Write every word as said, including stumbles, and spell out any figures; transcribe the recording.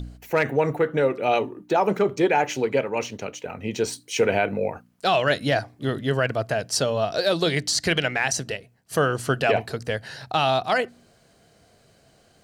Frank, one quick note. Uh, Dalvin Cook did actually get a rushing touchdown. He just should have had more. Oh, right. Yeah, you're you're right about that. So, uh, look, it just could have been a massive day for, for Dalvin yeah. Cook there. Uh, all right.